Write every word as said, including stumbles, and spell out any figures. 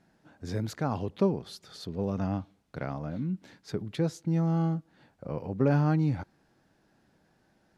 Zemská hotovost, svolaná králem, se účastnila obléhání